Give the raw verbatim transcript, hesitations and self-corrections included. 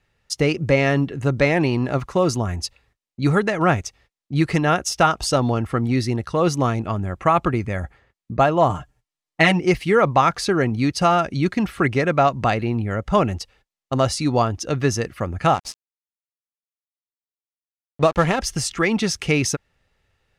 state banned the banning of clotheslines. You heard that right. You cannot stop someone from using a clothesline on their property there by law. And if you're a boxer in Utah, you can forget about biting your opponent, unless you want a visit from the cops. But perhaps the strangest case